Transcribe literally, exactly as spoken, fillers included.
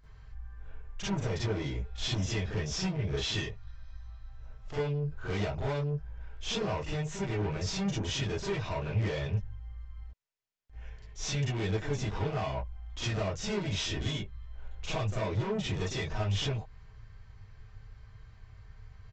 住在这里是一件很幸运的事。风和阳光是老天赐给我们新竹市的最好能源。新竹人的科技头脑知道借力使力，创造优质的健康生活。